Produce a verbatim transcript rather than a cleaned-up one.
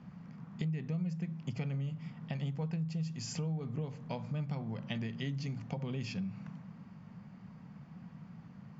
In the domestic economy, an important change is slower growth of manpower and the aging population.